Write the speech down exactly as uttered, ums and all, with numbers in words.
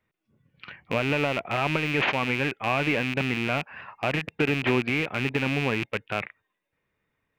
வள்ளலார் ராமலிங்க சுவாமிகள் ஆதி அந்தமில்லா அருட்பெருஞ்சோதியை அனுதினமும் வழிபட்டார்.